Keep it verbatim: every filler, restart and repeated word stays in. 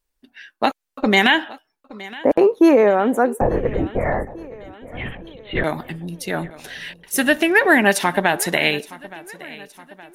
Welcome, Anna. Welcome, Anna. Thank you. I'm so excited to be here. Yeah, me too. And me too. So the thing that we're going to talk about today